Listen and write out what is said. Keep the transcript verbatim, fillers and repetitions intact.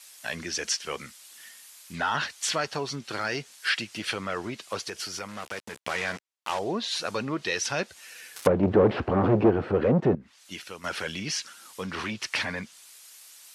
eingesetzt würden. Nach zweitausenddrei stieg die Firma Reed aus der Zusammenarbeit mit Bayern aus, aber nur deshalb, weil die deutschsprachige Referentin die Firma verließ und Reed keinen